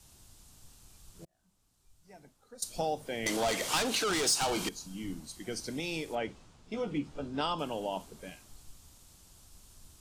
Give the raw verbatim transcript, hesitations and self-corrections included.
Yeah, the Chris Paul thing, like, I'm curious how he gets used, because to me, like, he would be phenomenal off the bench.